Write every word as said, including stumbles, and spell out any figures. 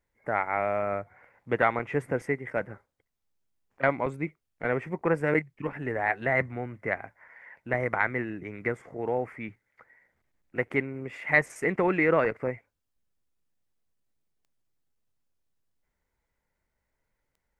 بتاع بتاع مانشستر سيتي خدها. فاهم قصدي؟ انا بشوف الكرة الذهبية دي تروح للاعب ممتع، لاعب عامل انجاز خرافي. لكن مش حاسس، انت قول لي ايه رأيك طيب.